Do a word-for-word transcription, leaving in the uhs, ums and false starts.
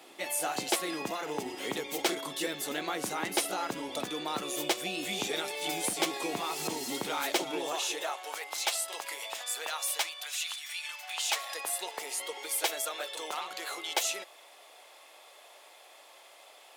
Září stejnou barvou, jde po krku těm, co nemají zájem stárnout. Tak kdo má rozum ví, ví, že nad tím musí rukou mávnout. Modrá je obloha, šedá povětří stoky, zvedá se vítr, všichni ví, kdo píše. Teď sloky, stopy se nezametou, tam kde chodí čin.